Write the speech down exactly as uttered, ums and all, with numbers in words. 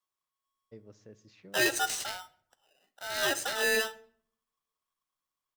E você assistiu?